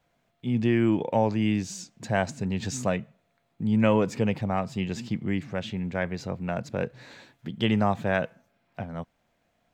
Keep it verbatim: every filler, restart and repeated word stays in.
you do all these tests and you just like, you know it's going to come out, so you just keep refreshing and drive yourself nuts. But getting off at, I don't know,